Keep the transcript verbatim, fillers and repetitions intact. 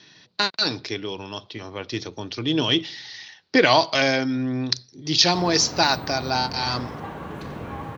anche loro un'ottima partita contro di noi, però ehm, diciamo è stata la